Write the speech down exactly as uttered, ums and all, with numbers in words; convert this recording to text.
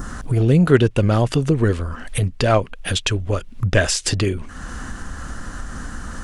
We lingered at the mouth of the river in doubt as to what best to do.